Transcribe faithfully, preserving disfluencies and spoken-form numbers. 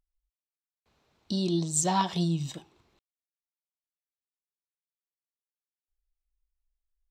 Ils arrivent.